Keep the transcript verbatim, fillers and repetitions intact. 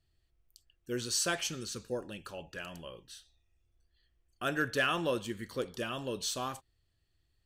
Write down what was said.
there's a section in the support link called Downloads. Under Downloads, if you click Download Software,